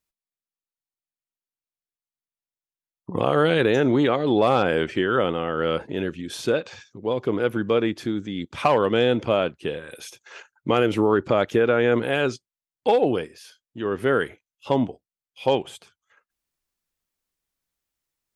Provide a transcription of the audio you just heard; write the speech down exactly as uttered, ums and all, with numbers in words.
All right, and we are live here on our uh, interview set. Welcome, everybody, to the Power of Man podcast. My name is Rory Paquette. I am, as always, your very humble host.